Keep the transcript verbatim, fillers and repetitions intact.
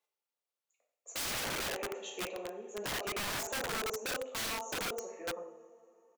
Zwei Flugverspätungen sind auf die Taste des Luftraums zurückzuführen.